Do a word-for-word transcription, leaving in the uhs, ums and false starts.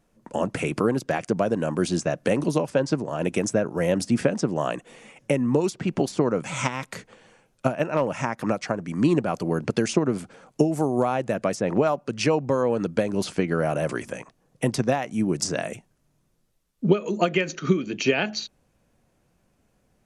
on paper, and it's backed up by the numbers, is that Bengals offensive line against that Rams defensive line. And most people sort of hack, uh, and I don't know, hack, I'm not trying to be mean about the word, but they're sort of override that by saying, well, but Joe Burrow and the Bengals figure out everything. And to that, you would say? Well, against who? The Jets?